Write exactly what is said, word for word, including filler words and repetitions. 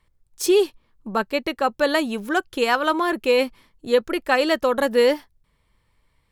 ச்சீ, bucket, cup எல்லாம் இவ்ளோ கேவலமா இருக்கே, எப்படி கைல தொடறது?